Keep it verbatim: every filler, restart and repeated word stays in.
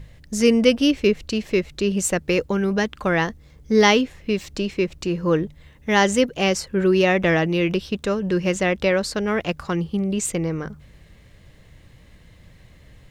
জিন্দেগী fifty fifty হিচাপে অনুবাদ কৰা লাইফ ফিফটি ফিফটি হ'ল ৰাজীৱ এছ ৰুইয়াৰ দ্বাৰা নিৰ্দেশিত দুহেজাৰ তেৰ চনৰ এখন হিন্দী চিনেমা।